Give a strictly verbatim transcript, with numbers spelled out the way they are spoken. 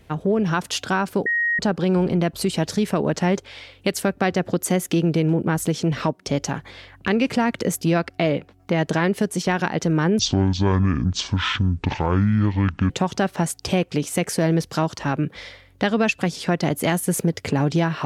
einer hohen Haftstrafe Unterbringung in der Psychiatrie verurteilt. Jetzt folgt bald der Prozess gegen den mutmaßlichen Haupttäter. Angeklagt ist Jörg L. Der dreiundvierzig Jahre alte Mann soll seine inzwischen dreijährige Tochter fast täglich sexuell missbraucht haben. Darüber spreche ich heute als erstes mit Claudia Haupt.